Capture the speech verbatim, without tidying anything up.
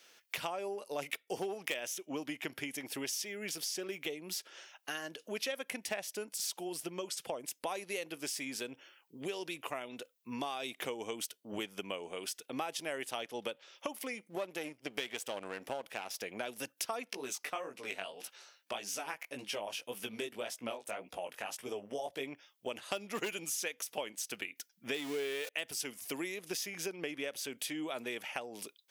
Kyle, like all guests, will be competing through a series of silly games, and whichever contestant scores the most points by the end of the season will be crowned my co-host with the Mo-host. Imaginary title, but hopefully one day the biggest honour in podcasting. Now, the title is currently held by Zach and Josh of the Midwest Meltdown podcast with a whopping one hundred six points to beat. They were episode three of the season, maybe episode two, and they have held